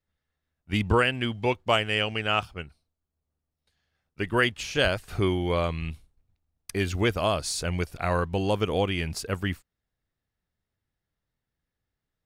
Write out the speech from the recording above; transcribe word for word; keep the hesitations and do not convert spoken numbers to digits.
the brand new book by Naomi Nachman, the great chef who um, is with us and with our beloved audience every